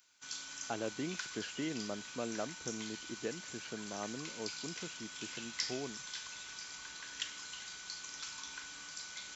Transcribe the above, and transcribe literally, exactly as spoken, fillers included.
Allerdings bestehen manchmal Lampen mit identischem Namen aus unterschiedlichem Ton.